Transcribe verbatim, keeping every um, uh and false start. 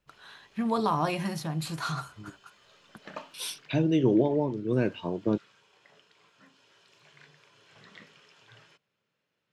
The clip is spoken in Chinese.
其实我姥姥也很喜欢吃糖。嗯，还有那种旺旺的牛奶糖，不知道